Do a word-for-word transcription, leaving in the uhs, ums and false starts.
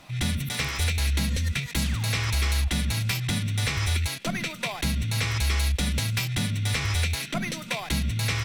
Come in, rude boy. Come in, rude boy.